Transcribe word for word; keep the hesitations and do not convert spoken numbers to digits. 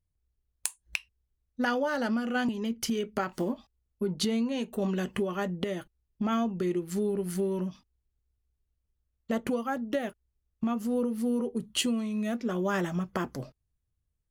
Lawala ma rangine tye papul ojenge i kom latwok adek ma obedo buruburu latwok adek ma buruburu ocung i nget lawala ma papul.